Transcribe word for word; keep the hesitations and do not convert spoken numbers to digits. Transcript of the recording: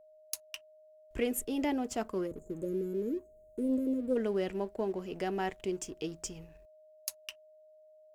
Prince Indah nochako wer higa mane? Indah nogolo wer mokwongo higa mar twenty eighteen.